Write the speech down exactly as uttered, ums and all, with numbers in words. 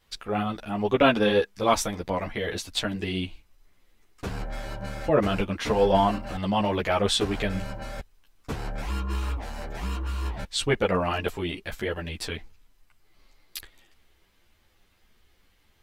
It's grand. And we'll go down to the, the last thing at the bottom here is to turn the portamento control on and the mono legato, so we can sweep it around if we if we ever need to.